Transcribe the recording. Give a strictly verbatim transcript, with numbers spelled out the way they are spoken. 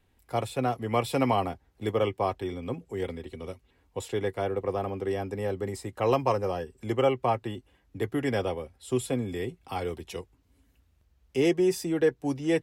കർശന വിമർശനമാണ് ലിബറൽ പാർട്ടിയിൽ നിന്നും ഉയർന്നിരിക്കുന്നത്. ഓസ്ട്രേലിയക്കാരുടെ പ്രധാനമന്ത്രി ആന്റണി അൽബനീസി കള്ളം പറഞ്ഞതായി ലിബറൽ പാർട്ടി ഡെപ്യൂട്ടി നേതാവ് സൂസൻ ലേ ആരോപിച്ചു. എ ബി സിയുടെ പുതിയ